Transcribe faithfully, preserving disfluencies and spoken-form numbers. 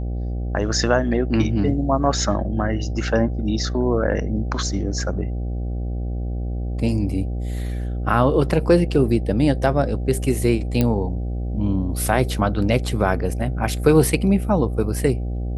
Aí você vai meio que uhum. ter uma noção, mas diferente disso é impossível de saber. Entendi. A outra coisa que eu vi também, eu tava, eu pesquisei, tem o, um site chamado NetVagas, né? Acho que foi você que me falou, foi você?